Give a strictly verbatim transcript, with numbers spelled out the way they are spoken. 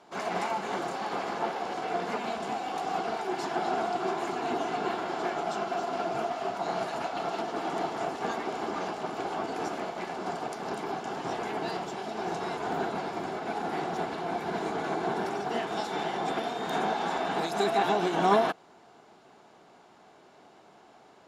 Esto está joven, ¿no?